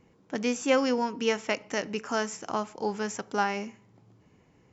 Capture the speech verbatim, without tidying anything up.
but this year we won't be affected because of oversupply